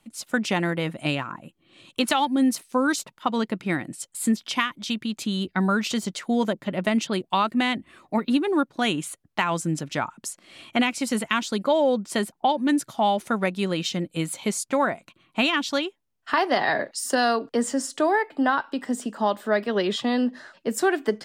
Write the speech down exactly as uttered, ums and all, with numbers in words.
for generative A I. It's Altman's first public appearance since ChatGPT emerged as a tool that could eventually augment or even replace thousands of jobs. And Axios' Ashley Gold says Altman's call for regulation is historic. Hey, Ashley. Hi there. So is historic not because he called for regulation? It's sort of the